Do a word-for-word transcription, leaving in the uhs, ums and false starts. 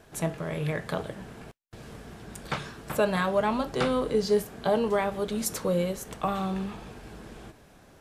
temporary hair color. So now what I'm gonna do is just unravel these twists. Um